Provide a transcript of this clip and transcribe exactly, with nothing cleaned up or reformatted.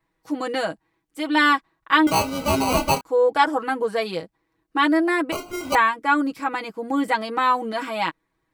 दुखु मोनो जेब्ला आं खौ गारहरनांगौ जायो, मानोना बे अफिसआ गावनि खामानिखौ मोजाङै मावनो हाया।